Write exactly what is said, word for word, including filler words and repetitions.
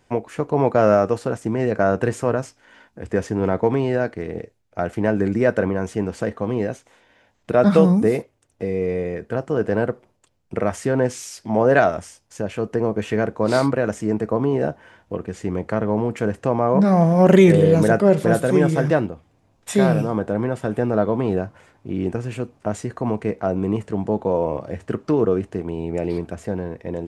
Como, yo como cada dos horas y media, cada tres horas, estoy haciendo una comida que al final del día terminan siendo seis comidas. Trato Ajá. de, eh, trato de tener raciones moderadas. O sea, yo tengo que llegar con hambre a la siguiente comida, porque si me cargo mucho el estómago, No, horrible, eh, el me la, azúcar me la termino fastidia. salteando. Claro, no, Sí. me termino salteando la comida. Y entonces yo así es como que administro un poco, estructuro, ¿viste? Mi, mi alimentación en, en el